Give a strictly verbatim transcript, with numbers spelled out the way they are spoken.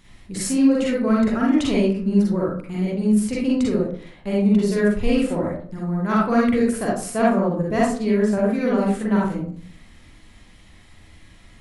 You see, what you're going to undertake means work, and it means sticking to it, and you deserve pay for it, and we're not going to accept several of the best years out of your life for nothing.